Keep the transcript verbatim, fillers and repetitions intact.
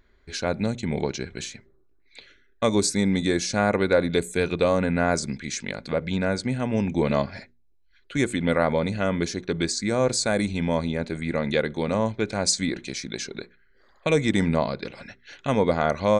وحشتناکی مواجه بشیم. آگوستین میگه شر به دلیل فقدان نظم پیش میاد و بی‌نظمی همون گناهه. توی فیلم روانی هم به شکل بسیار صریحی ماهیت ویرانگر گناه به تصویر کشیده شده. حالا گیریم ناعادلانه، اما به هر حال